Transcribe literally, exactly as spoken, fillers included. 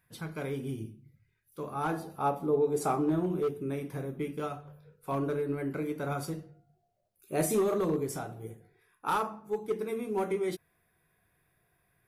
अच्छा करेगी। तो आज आप लोगों के सामने हूं एक नई थेरेपी का फाउंडर इन्वेंटर की तरह से। ऐसी और लोगों के साथ भी है। आप वो कितने भी मोटिवेशन